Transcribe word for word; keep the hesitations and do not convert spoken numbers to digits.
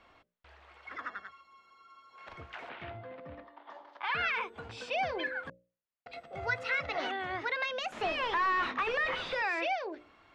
Ah! Shoo! What's happening? What am I missing? Uh, I'm not sure. Shoo!